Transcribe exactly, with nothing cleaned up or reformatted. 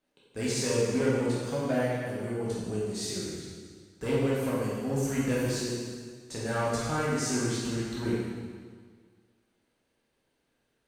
They said, we are going to come back and we're going to win this series. They went from an oh three deficit to now tying the series three three.